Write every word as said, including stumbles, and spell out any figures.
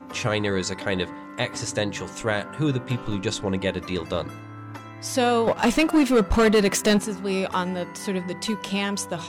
China as a kind of existential threat? Who are the people who just want to get a deal done? So I think we've reported extensively on the sort of the two camps, the